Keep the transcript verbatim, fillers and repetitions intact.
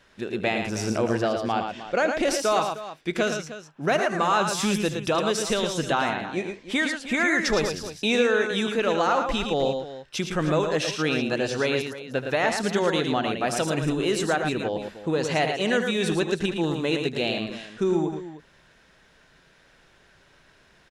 banned because this is an overzealous mod. But I'm pissed off because Reddit mods choose the dumbest hills to die on. You, here's, here are your choices. Either you could allow people to promote a stream that has raised the vast majority of money by someone who is reputable, who has had interviews with the people who made the game, who